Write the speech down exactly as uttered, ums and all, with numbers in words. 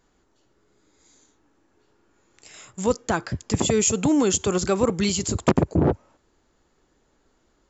вот так ты все еще думаешь что разговор близится к тупику